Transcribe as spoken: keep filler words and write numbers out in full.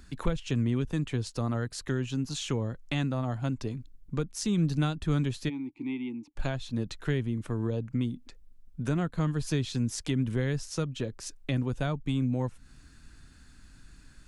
He questioned me with interest on our excursions ashore and on our hunting, but seemed not to understand the Canadian's passionate craving for red meat. Then our conversation skimmed various subjects, and without being more